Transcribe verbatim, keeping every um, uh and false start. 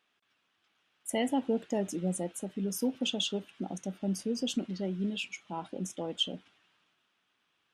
Caesar wirkte als Übersetzer philosophischer Schriften aus der französischen und italienischen Sprache ins Deutsche.